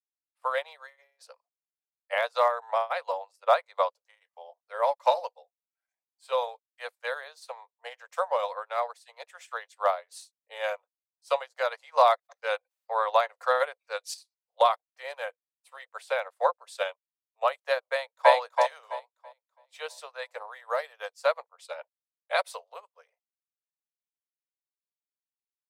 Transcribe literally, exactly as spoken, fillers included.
for any reason, as are my loans that I give out to people. They're all callable. So if there is some major turmoil, or now we're seeing interest rates rise, and somebody's got a H E L O C that, or a line of credit that's locked in at three percent or four percent, might that bank call bank, it due bank, bank, bank, just so they can rewrite it at seven percent? Absolutely.